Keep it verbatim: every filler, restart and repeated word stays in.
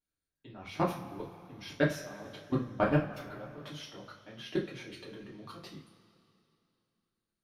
In Aschaffenburg im Spessart und Bayern verkörperte Stock ein Stück Geschichte der Demokratie.